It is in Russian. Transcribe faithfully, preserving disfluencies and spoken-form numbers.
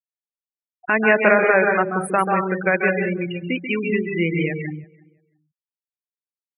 Они отражают наши самые сокровенные мечты и убеждения.